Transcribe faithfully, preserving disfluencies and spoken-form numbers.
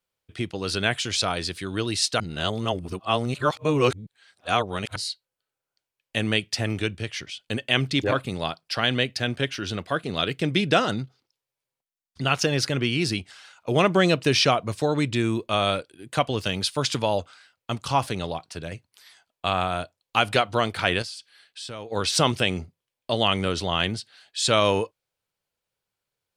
people as an exercise. If you're really stuck, and make ten good pictures. An empty yep. parking lot. Try and make ten pictures in a parking lot. It can be done. Not saying it's going to be easy. I want to bring up this shot before we do uh, a couple of things. First of all, I'm coughing a lot today. Uh, I've got bronchitis, so or something along those lines. So